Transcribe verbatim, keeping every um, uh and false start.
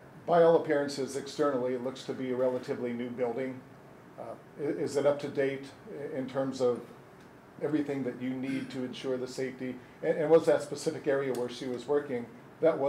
By all appearances, externally, it looks to be a relatively new building. Uh, is it up to date in terms of everything that you need to ensure the safety? And, and was that specific area where she was working, that was